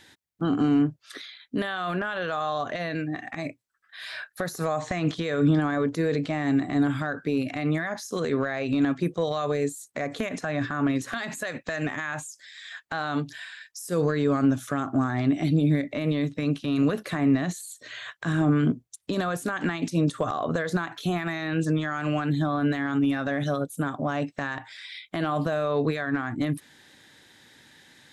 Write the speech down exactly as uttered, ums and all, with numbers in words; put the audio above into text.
Mm-mm. No, not at all. And I, first of all, thank you. You know, I would do it again in a heartbeat. And you're absolutely right. You know, people always, I can't tell you how many times I've been asked, um, so were you on the front line? And you're, and you're thinking with kindness, um, you know, it's not nineteen twelve. There's not cannons and you're on one hill and they're on the other hill. It's not like that. And although we are not in